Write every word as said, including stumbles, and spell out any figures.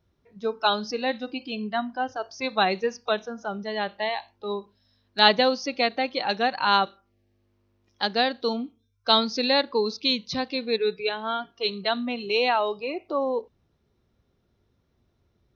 जो काउंसिलर जो कि किंगडम का सबसे वाइजेस्ट पर्सन समझा जाता है, तो राजा उससे कहता है कि अगर आप अगर तुम काउंसिलर को उसकी इच्छा के विरुद्ध यहाँ किंगडम में ले आओगे तो